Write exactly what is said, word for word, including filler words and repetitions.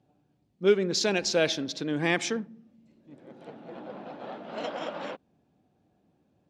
moving the Senate sessions to New Hampshire,